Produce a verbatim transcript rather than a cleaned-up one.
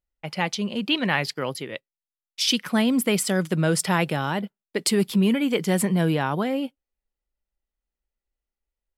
attaching a demonized girl to it. She claims they serve the Most High God, but to a community that doesn't know Yahweh?